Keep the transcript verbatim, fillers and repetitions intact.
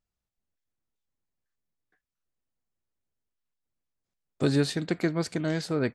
Pues yo siento que es más que nada eso de